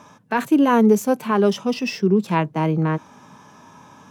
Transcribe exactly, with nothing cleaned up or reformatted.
وقتی لندسا تلاش‌هاشو شروع کرد در این مد